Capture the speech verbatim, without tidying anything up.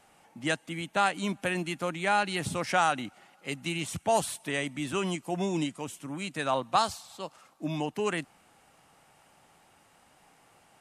di attività imprenditoriali e sociali e di risposte ai bisogni comuni costruite dal basso, un motore